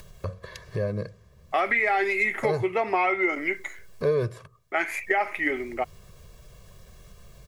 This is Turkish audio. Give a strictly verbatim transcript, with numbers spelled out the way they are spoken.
Yani abi yani ilkokulda evet. mavi önlük. Evet. Ben siyah giyiyordum galiba.